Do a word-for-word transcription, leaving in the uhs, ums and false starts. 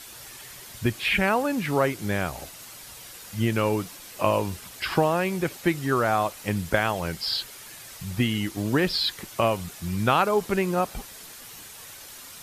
The challenge right now, you know, of trying to figure out and balance the risk of not opening up